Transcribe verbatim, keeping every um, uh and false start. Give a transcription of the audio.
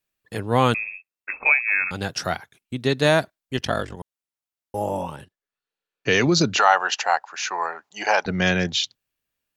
and run on that track. You did that, your tires were on. It was a driver's track for sure. You had to manage